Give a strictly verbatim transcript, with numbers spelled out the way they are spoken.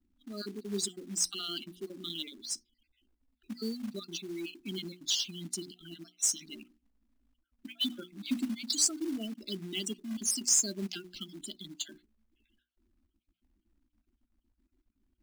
horrible resort and spa in Fort Myers. Pure luxury in an enchanted island setting. Remember, you can reach us on the web at magic nine six seven dot com to enter.